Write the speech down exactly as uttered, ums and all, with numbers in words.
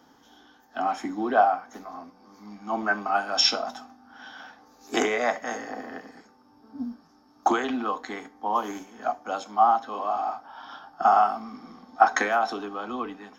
è una figura che non, non mi ha mai lasciato. E è eh, quello che poi ha plasmato, ha, ha, ha creato dei valori dentro